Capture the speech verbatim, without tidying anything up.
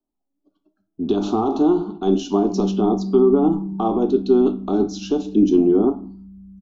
Der Vater, ein Schweizer Staatsbürger, arbeitete als Chefingenieur.